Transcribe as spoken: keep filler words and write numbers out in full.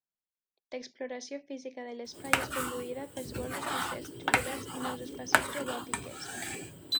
L'exploració física de l'espai és conduïda pels vols espacials tripulats i naus espacials robòtiques.